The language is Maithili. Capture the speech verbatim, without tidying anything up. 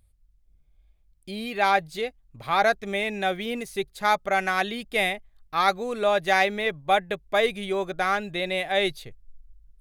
ई राज्य भारतमे नवीन शिक्षा प्रणालीकेँ आगु लऽ जायमे बड्ड पैघ योगदान देने अछि।